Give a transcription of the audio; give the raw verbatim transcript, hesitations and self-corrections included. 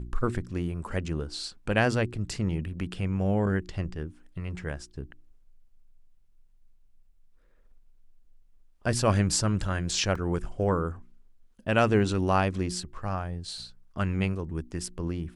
perfectly incredulous, but as I continued, he became more attentive and interested. I saw him sometimes shudder with horror, at others a lively surprise, unmingled with disbelief.